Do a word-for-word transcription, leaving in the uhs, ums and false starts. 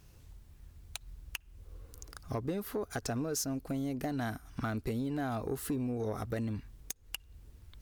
Obenfo Atamusin kwenye Ghana mampanyin a ofiri mu wɔ abanim.